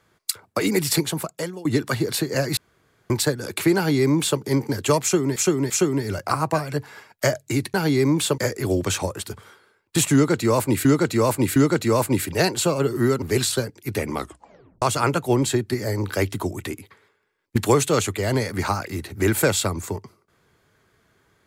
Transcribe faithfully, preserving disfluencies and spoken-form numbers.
Og en af de ting, som for alvor hjælper hertil, er i antallet af kvinder herhjemme, som enten er jobsøgende, søgende, søgende eller i arbejde, er et herhjemme, som er Europas højeste. Det styrker de offentlige fyrker, de offentlige fyrker, de offentlige finanser, og det øger den velstand i Danmark. Også andre grunde til, at det er en rigtig god idé. Vi bryster os jo gerne af, at vi har et velfærdssamfund.